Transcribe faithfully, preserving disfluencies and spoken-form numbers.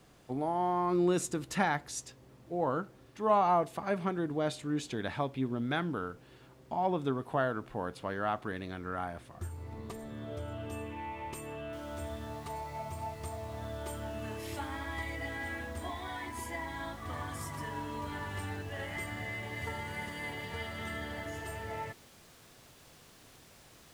a long list of text, or draw out five hundred West Rooster to help you remember all of the required reports while you're operating under I F R.